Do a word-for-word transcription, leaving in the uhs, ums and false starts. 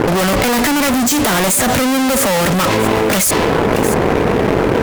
che la camera digitale sta prendendo forma.